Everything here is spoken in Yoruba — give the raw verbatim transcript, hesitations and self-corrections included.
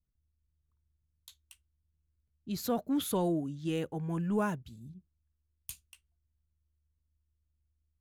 Ìsọkúsọ ò yẹ ọmọlúàbí.